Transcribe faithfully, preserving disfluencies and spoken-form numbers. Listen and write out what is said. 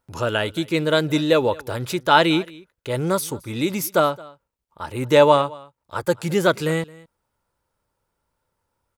भलायकी केंद्रान दिल्ल्या वखदांची तारीख केन्ना सोंपिल्ली दिसता. आरे देवा, आतां कितें जातलें?